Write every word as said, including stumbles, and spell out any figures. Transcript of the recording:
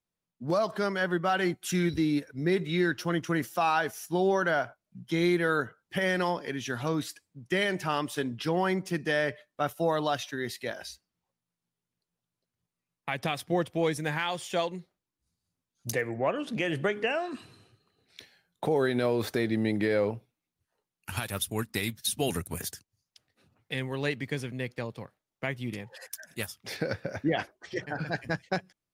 Welcome, everybody, to the mid-year twenty twenty-five Florida Gator panel. It is your host, Dan Thompson, joined today by four illustrious guests. High Top Sports Boys in the house, Sheldon. David Waters, Gators Breakdown. Corey Knowles, Stadium Miguel. High Top Sports, Dave Smolderquist. And we're late because of Nick Del Toro. Back to you, Dan. Yes. yeah. yeah.